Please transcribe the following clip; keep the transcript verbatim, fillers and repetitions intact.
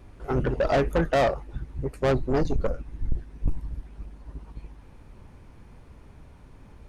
Under the Eiffel Tower, it was magical.